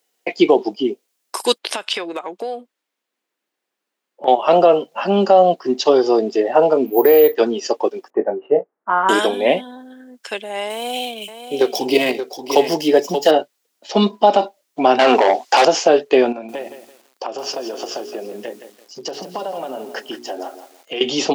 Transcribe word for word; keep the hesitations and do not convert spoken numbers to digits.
새끼 거북이. 그것도 다 기억나고. 어 한강 한강 근처에서 이제 한강 모래변이 있었거든 그때 당시에. 아 우리 동네. 그래. 근데 거기에, 거기에 거북이가 진짜 손바닥만한 거 다섯 살 때였는데 다섯 살 여섯 살 때였는데 진짜 손바닥만한 크기 있잖아. 애기 손